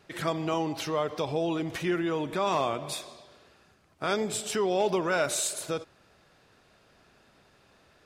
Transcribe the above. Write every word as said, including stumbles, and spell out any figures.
become known throughout the whole imperial guard and to all the rest that